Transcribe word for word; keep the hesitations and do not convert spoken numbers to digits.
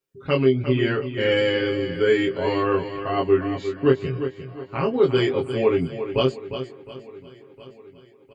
coming here and they are poverty stricken. How are they affording bus